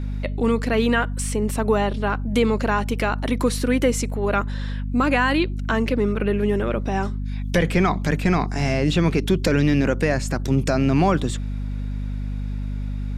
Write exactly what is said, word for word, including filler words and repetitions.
Un'Ucraina senza guerra, democratica, ricostruita e sicura, magari anche membro dell'Unione Europea. Perché no? Perché no? Eh, diciamo che tutta l'Unione Europea sta puntando molto su